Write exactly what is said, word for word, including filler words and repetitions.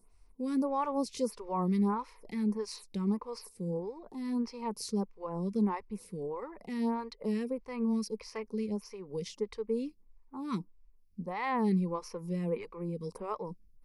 When the water was just warm enough and his stomach was full and he had slept well the night before and everything was exactly as he wished it to be, ah, then he was a very agreeable turtle.